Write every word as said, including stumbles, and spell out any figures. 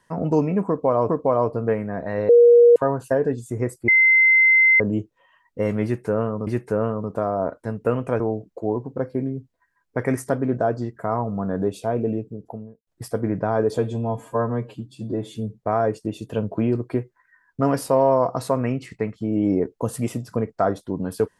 Um domínio corporal, corporal também, né? É a forma certa de se respirar ali, é, meditando, meditando, tá tentando trazer o corpo para aquele, para aquela estabilidade de calma, né? Deixar ele ali com, com estabilidade, deixar de uma forma que te deixe em paz, te deixe tranquilo, porque não é só a sua mente que tem que conseguir se desconectar de tudo, né? Seu